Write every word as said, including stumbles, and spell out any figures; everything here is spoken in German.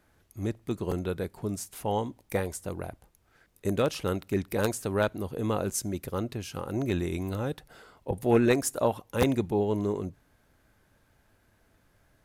Mitbegründer der Kunstform Gangster-Rap. In Deutschland gilt Gangster-Rap noch immer als migrantische Angelegenheit, obwohl längst auch Eingeborene und